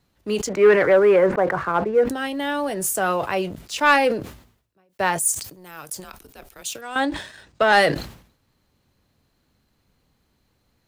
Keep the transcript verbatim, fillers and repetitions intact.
me to do, and it really is like a hobby of mine now. And so I try my best now to not put that pressure on, but